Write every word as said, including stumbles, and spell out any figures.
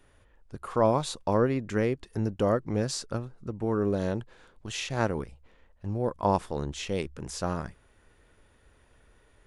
The cross, already draped in the dark mists of the borderland, was shadowy and more awful in shape and size.